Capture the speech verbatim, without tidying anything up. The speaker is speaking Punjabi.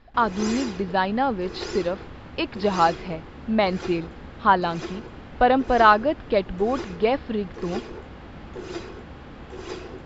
ਆਧੁਨਿਕ ਡਿਜ਼ਾਈਨਾਂ ਵਿੱਚ ਸਿਰਫ ਇੱਕ ਜਹਾਜ਼ ਹੈ, ਮੇਨਸੈਲ। ਹਾਲਾਂਕਿ ਪਰੰਪਰਾਗਤ ਕੈਟਬੋਟ ਗੈਫ ਰਿਗ ਤੋਂ